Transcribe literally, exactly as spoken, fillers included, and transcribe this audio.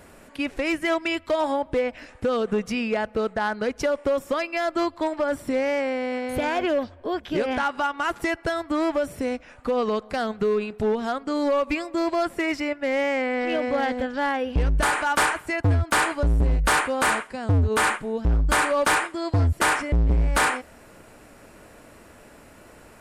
que fez eu me corromper. Todo dia, toda noite eu tô sonhando com você. Sério? O quê? Eu tava macetando você, colocando, empurrando, ouvindo você gemer. Meu bota, vai. Eu tava macetando você, colocando, empurrando, ouvindo você gemer.